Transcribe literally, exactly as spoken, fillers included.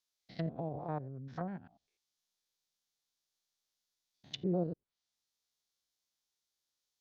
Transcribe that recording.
and all of that to